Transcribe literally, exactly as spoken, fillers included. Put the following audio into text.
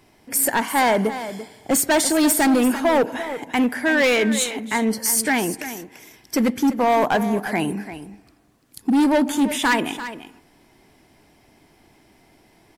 ahead, especially sending hope and courage and strength to the people of Ukraine. We will keep shining.